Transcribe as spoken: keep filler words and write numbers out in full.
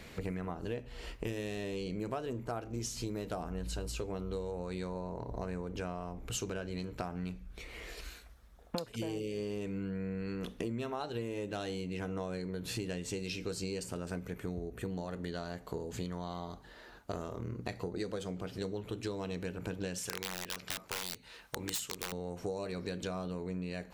che mia madre, e mio padre in tardissima età, nel senso quando io avevo già superato i vent'anni. Okay. E, e mia madre dai diciannove, sì, dai sedici così è stata sempre più, più morbida, ecco, fino a um, ecco, io poi sono partito molto giovane per, per l'estero, quindi in realtà poi ho vissuto fuori, ho viaggiato, quindi ecco,